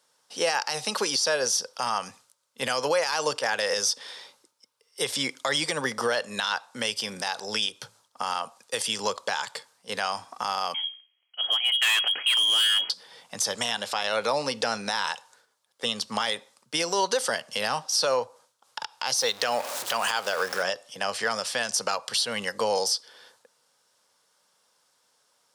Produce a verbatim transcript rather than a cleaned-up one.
Yeah, I think what you said is, um, you know, the way I look at it is, if you are you going to regret not making that leap uh, if you look back, you know, um, and said, man, if I had only done that, things might be a little different, you know? So I say don't don't have that regret. You know, if you're on the fence about pursuing your goals,